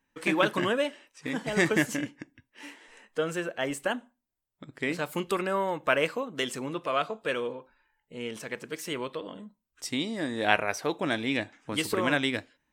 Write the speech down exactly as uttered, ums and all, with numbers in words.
Que igual con nueve. Sí. Algo así. Entonces, ahí está. Okay. O sea, fue un torneo parejo, del segundo para abajo, pero el Zacatepec se llevó todo, ¿eh? Sí, arrasó con la liga, con y su eso, primera liga.